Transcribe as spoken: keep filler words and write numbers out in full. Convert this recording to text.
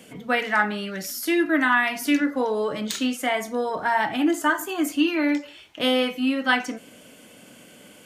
waited on me, was super nice, super cool, and she says, well, uh, Anastasia is here if you would like to